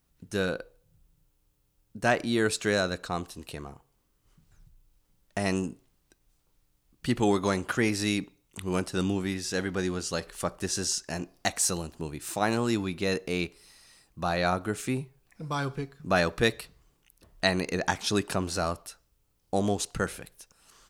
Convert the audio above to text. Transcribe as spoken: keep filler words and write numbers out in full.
the that year Straight Outta Compton came out. And people were going crazy. We went to the movies. Everybody was like, fuck, this is an excellent movie. Finally, we get a biography. A biopic. Biopic. And it actually comes out almost perfect.